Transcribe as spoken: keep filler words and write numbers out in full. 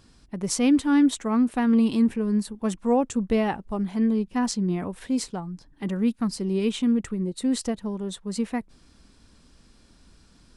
At the same time, strong family influence was brought to bear upon Henry Casimir of Friesland, and a reconciliation between the two stadholders was effected.